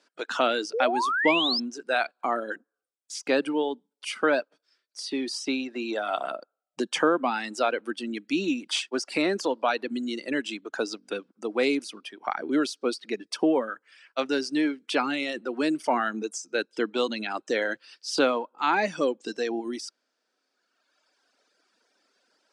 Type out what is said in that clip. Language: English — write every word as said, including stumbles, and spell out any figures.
because I was bummed that our scheduled trip to see the uh, the turbines out at Virginia Beach was canceled by Dominion Energy because of the, the waves were too high. We were supposed to get a tour of those new giant, the wind farm that's that they're building out there. So I hope that they will reschedule.